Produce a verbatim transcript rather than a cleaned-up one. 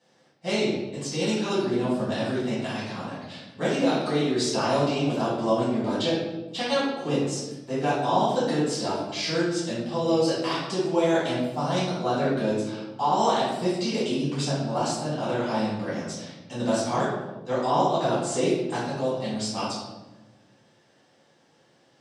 Hey, it's Danny Pellegrino from Everything Iconic. Ready to upgrade your style game without blowing your budget? Check out Quince. They've got all the good stuff, shirts and polos, activewear, and fine leather goods, all at fifty to eighty percent less than other high-end brands. And the best part? They're all about safe, ethical, and responsible.